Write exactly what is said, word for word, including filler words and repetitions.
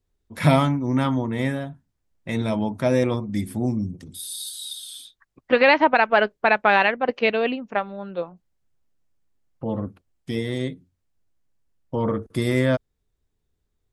Colocaban una moneda en la boca de los difuntos. Creo que era esa para, para, para pagar al barquero del inframundo. ¿Por qué? ¿Por qué